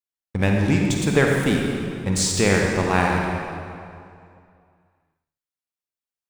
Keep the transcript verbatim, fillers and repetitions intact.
The men leaped to their feet and stared at the lad.